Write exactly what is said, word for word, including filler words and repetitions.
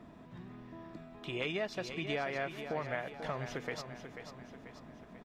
The A S S P D I F format comes with a